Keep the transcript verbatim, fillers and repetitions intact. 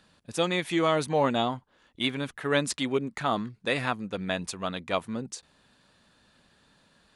It's only a few hours more now. Even if Kerensky wouldn't come, they haven't the men to run a government.